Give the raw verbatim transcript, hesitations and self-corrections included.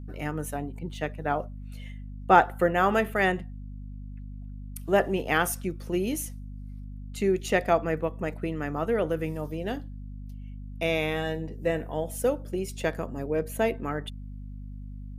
on Amazon. You can check it out. But for now, my friend, let me ask you, please, to check out my book, My Queen, My Mother, A Living Novena. And then also, please check out my website, Marge.